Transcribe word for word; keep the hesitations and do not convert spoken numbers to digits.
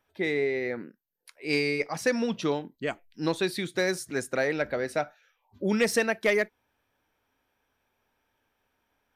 que eh, hace mucho, yeah. no sé si ustedes les trae en la cabeza una escena que haya